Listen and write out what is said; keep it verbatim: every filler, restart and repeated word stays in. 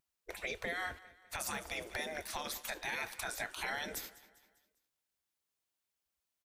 creepier, because like they've been close to death because their parents